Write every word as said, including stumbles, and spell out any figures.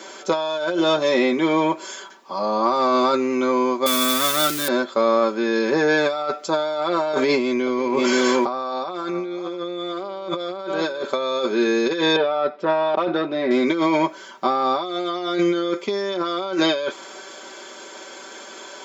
Eloheinu Anu Vanecha Ve'ata Avinu Anu Vanecha Ve'ata Adonenu Anu Kehalech